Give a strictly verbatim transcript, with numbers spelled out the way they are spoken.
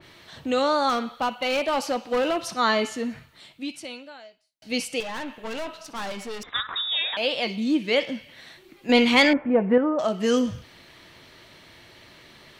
noget om Barbados og bryllupsrejse. Vi tænker, at hvis det er en bryllupsrejse, af alligevel. Men han bliver ved og ved.